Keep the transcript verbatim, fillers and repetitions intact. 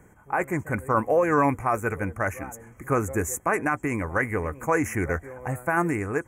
I can confirm all your own positive impressions, because despite not being a regular clay shooter, I found the Ellipse